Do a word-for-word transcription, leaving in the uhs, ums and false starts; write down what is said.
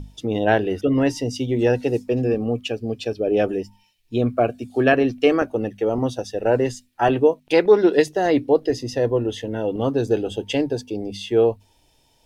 minerales. Esto no es sencillo, ya que depende de muchas, muchas variables. Y en particular el tema con el que vamos a cerrar es algo que evolu- esta hipótesis ha evolucionado, ¿no? Desde los ochentas que inició